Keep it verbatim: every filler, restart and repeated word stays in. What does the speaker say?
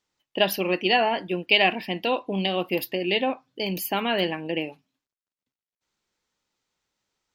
Tras su retirada, Junqueras regentó un negocio hostelero en Sama de Langreo.